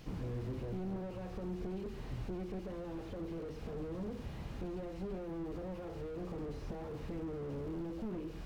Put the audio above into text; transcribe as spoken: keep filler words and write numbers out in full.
Mimo raconté, il était dans la frontière espagnole et il y avait un gros ravin comme ça, enfin une courée.